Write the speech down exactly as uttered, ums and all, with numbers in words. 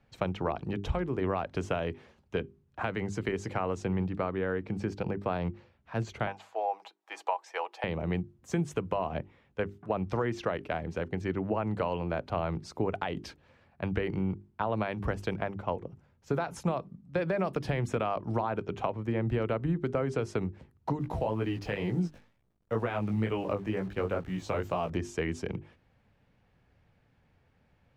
it's fun to write. And you're totally right to say that having Sofia Sakalis and Minty Barbieri consistently playing has transformed this Box Hill team. I mean, since the bye, they've won three straight games. They've conceded one goal in that time, scored eight, and beaten Alamein, Preston and Calder. So that's not, they're, they're not the teams that are right at the top of the N P L W, but those are some good quality teams around the middle of the N P L W so far this season.